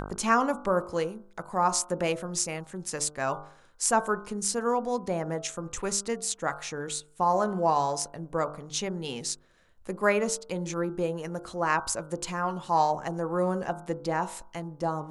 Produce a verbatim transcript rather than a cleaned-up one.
The town of Berkeley, across the bay from San Francisco, suffered considerable damage from twisted structures, fallen walls, and broken chimneys, the greatest injury being in the collapse of the town hall and the ruin of the deaf and dumb